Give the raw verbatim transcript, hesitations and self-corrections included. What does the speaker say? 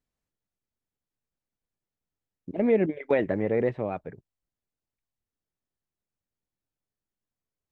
Ya mi, mi vuelta, mi regreso a Perú.